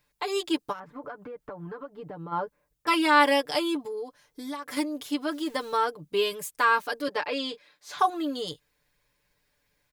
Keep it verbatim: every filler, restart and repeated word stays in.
ꯑꯩꯒꯤ passbook update ꯇꯧꯅꯕꯒꯤꯗꯃꯛ ꯀꯌꯥꯔꯛ ꯑꯩꯕꯨ ꯂꯥꯛꯍꯟꯈꯤꯕꯒꯤꯗꯃꯛ ꯕꯦꯡꯛ ꯁ꯭ꯇꯥꯐ ꯑꯗꯨꯗ ꯑꯩ ꯁꯥꯎꯅꯤꯡꯢ꯫